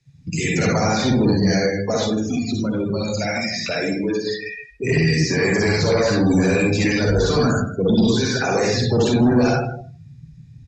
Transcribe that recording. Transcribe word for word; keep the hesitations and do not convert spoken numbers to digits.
que trapasso pues ya pasó el filtro para los más grandes, está ahí pues eh, se debe tener toda la seguridad de quién es la persona, pero entonces a veces por seguridad